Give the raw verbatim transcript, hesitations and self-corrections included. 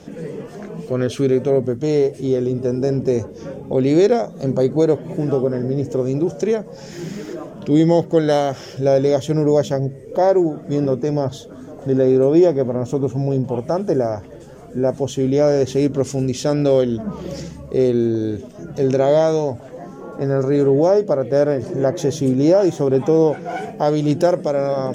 con el subdirector P P y el intendente Olivera, en Paicueros, junto con el ministro de Industria. Estuvimos con la, la delegación uruguaya en Caru, viendo temas de la hidrovía que para nosotros son muy importantes, la, la posibilidad de seguir profundizando el, el, el dragado en el río Uruguay para tener la accesibilidad y sobre todo habilitar para